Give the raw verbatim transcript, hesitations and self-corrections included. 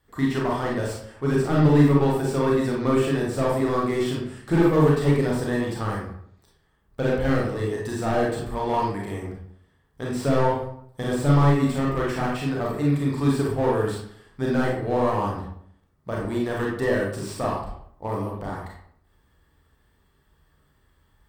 creature behind us, with its unbelievable facilities of motion and self-elongation, could have overtaken us at any time. But apparently it desired to prolong the game. And so, in a semi-eternal protraction of inconclusive horrors, the night wore on, but we never dared to stop or look back.